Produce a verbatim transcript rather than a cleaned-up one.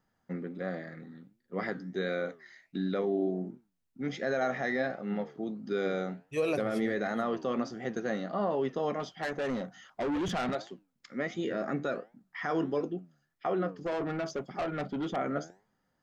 أقسم بالله يعني الواحد آه، لو مش قادر على حاجة المفروض آه، يقول لك تمام مش يبعد عنها ويطور نفسه في حتة تانية اه ويطور نفسه في حاجة تانية أو يدوس على نفسه. ماشي آه، أنت حاول برضو، حاول إنك تطور من نفسك وحاول إنك تدوس على نفسك.